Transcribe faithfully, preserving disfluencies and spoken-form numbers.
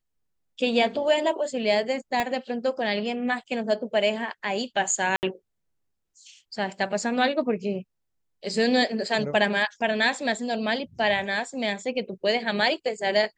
que ya tú ves la posibilidad de estar de pronto con alguien más que no sea tu pareja, ahí pasa algo. O sea, está pasando algo porque eso no, o sea, Pero, para, ma- para nada se me hace normal y para nada se me hace que tú puedes amar y pensar